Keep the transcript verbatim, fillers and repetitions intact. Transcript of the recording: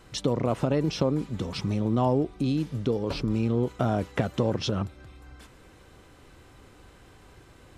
Els dos referents són dos mil nou i dos mil catorze.